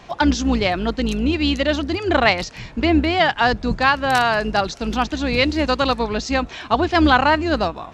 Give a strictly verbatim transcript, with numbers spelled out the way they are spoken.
Ens mullem, no tenim ni vidres, no tenim res. Ben bé a tocar dels nostres oients i de tota la població. Avui fem la ràdio de debò.